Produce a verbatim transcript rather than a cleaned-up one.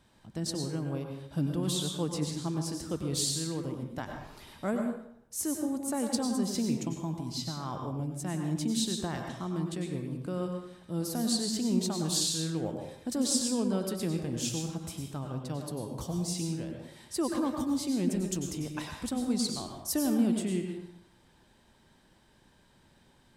但是我认为很多时候其实他们是特别失落的一代，而似乎在这样子心理状况底下，我们在年轻世代他们就有一个呃算是心灵上的失落。那这个失落呢，最近有一本书他提到了叫做空心人，所以我看到空心人这个主题，哎呀，不知道为什么，虽然没有去